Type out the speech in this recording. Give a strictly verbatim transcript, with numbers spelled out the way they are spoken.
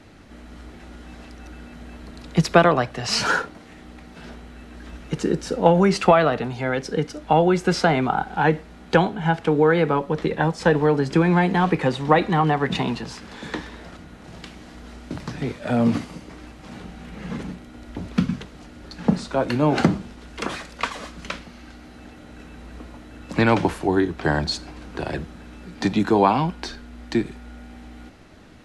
It's better like this. It's it's always twilight in here. It's it's always the same. I, I don't have to worry about what the outside world is doing right now because right now never changes. Hey, um... Scott, you know... You know, before your parents died, did you go out? Did...